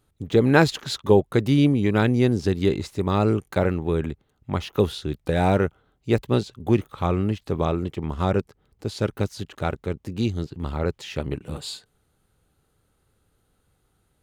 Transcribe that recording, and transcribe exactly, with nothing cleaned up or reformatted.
Gymnastics گوٚو قٔدیٖم یونانیَن ذٔریعہٕ استعمال کرن وٲلۍ مشقَو سۭتۍ تیار یَتھ منٛز گُرۍ کھالنٕچ تہٕ والنٕچ مہارت تہٕ سرکسٕچ کارکردٕگی ہٕنٛز مہارت شٲمِل ٲس۔